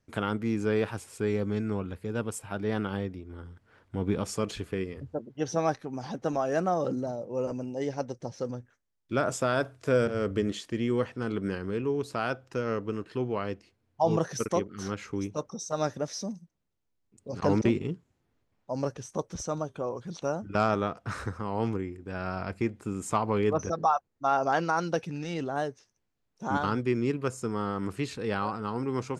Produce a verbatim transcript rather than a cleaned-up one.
كان عندي زي حساسية منه ولا كده، بس حاليا عادي، ما ما بيأثرش فيا. انت بتجيب سمك من حتة معينة ولا ولا من اي حد بتاع سمك؟ لا ساعات آه، بنشتريه واحنا اللي بنعمله، وساعات آه، بنطلبه عادي. عمرك اوردر يبقى اصطدت مشوي. اصطدت السمك نفسه عمري واكلته؟ ايه؟ عمرك اصطدت السمك واكلتها؟ لا لا عمري ده اكيد صعبة بس جدا. مع, مع, مع ان عندك النيل عادي. ما تعال. عندي النيل، بس ما ما فيش يعني، انا عمري ما شفت